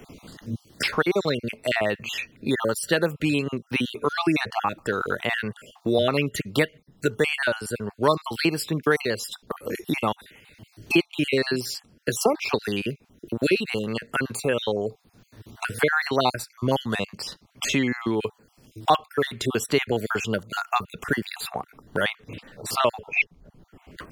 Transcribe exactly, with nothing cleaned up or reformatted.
trailing edge, you know, instead of being the early adopter and wanting to get the betas and run the latest and greatest, you know, it is essentially waiting until the very last moment to upgrade to a stable version of the, of the previous one, right? So